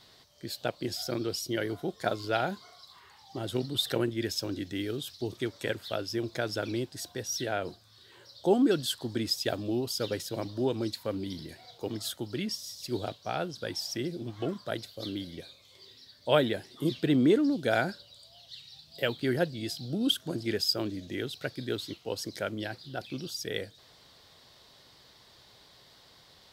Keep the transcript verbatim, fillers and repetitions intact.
que está pensando assim, ó, eu vou casar, mas vou buscar uma direção de Deus, porque eu quero fazer um casamento especial. Como eu descobri se a moça vai ser uma boa mãe de família? Como descobrir se o rapaz vai ser um bom pai de família? Olha, em primeiro lugar, é o que eu já disse, busca uma direção de Deus para que Deus possa encaminhar que dá tudo certo.